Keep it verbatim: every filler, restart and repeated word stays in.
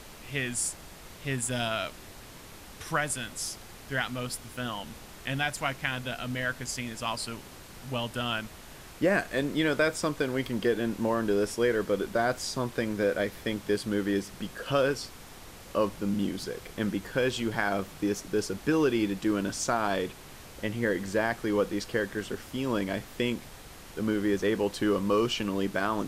his his uh, presence throughout most of the film, and that's why kind of the America scene is also well done. Yeah, and you know, that's something we can get in more into this later, but that's something that I think this movie is because of the music, and because you have this this ability to do an aside and hear exactly what these characters are feeling. I think the movie is able to emotionally balance